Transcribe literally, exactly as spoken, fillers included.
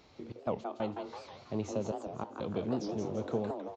else. And he said that I had a little bit of an incident with a corner.